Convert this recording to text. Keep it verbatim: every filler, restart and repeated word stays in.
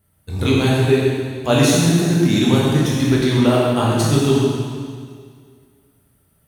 central ബാങ്കിന്റെ പലിശ നിരക്കിന്റെ തീരുമാനത്തെ ചുറ്റിപ്പറ്റിയുള്ള അനിശ്ചിതത്വം